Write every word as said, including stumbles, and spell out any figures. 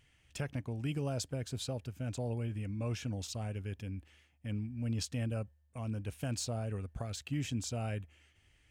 technical legal aspects of self-defense all the way to the emotional side of it. And, and when you stand up on the defense side or the prosecution side,